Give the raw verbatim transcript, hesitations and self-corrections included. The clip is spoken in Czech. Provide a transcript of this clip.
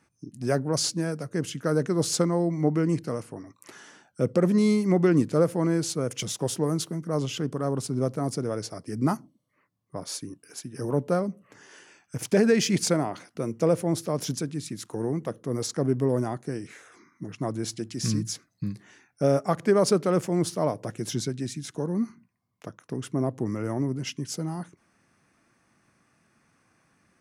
Jak vlastně, takový příklad, jak je to s cenou mobilních telefonů. První mobilní telefony se v Československu začaly podávat v roce devatenáct set devadesát jedna, vlastně síť Eurotel. V tehdejších cenách ten telefon stál třicet tisíc korun, tak to dneska by bylo nějakých možná dvě stě tisíc. Hmm. Hmm. Aktivace telefonu stála taky třicet tisíc korun, tak to už jsme na půl milionu v dnešních cenách.